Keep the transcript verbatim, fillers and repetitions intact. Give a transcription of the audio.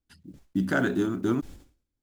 E, cara, eu, eu